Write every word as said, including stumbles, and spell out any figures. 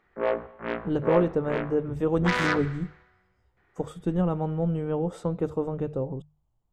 La parole est à Madame Véronique Louwagie, pour soutenir l'amendement numéro cent quatre-vingt-quatorze.